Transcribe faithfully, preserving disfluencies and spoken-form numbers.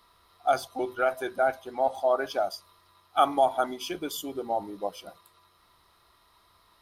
از قدرت درک ما خارج است، اما همیشه به سود ما میباشد.